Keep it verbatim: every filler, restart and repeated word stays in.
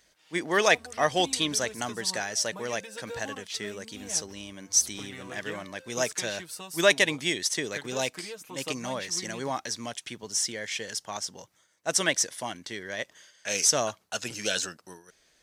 We, we're like, our whole team's like numbers guys, like we're like competitive too, like even Salim and Steve and everyone, like we like to, we like getting views too, like we like making noise, you know, we want as much people to see our shit as possible. That's what makes it fun too, right? Hey, so I think you guys were, were